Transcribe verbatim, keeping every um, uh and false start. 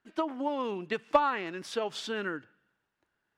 the wound, defiant and self-centered.